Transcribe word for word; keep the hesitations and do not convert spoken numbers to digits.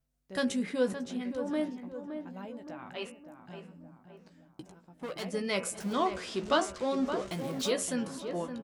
Country Heroes and Gentlemen. Alleine da. Who at the next knock he passed on to an adjacent spot.